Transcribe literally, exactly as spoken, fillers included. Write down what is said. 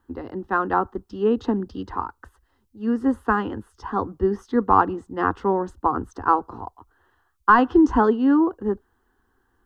and found out that D H M Detox uses science to help boost your body's natural response to alcohol. I can tell you that